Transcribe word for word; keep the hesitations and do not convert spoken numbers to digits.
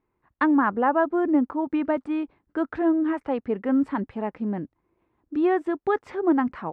आं माब्लाबाबो नोंखौ बेबादि गोख्रों हास्थायफेरगोन सानफेराखैमोन। बेयो जोबोद सोमोनांथाव!